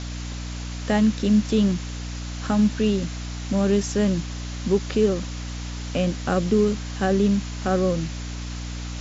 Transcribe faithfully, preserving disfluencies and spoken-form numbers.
Tan Kim Ching, Humphrey Morrison Burkill, and Abdul Halim Haron.